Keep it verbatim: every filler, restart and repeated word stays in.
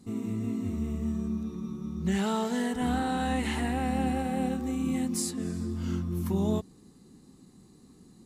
Now that I have the answer for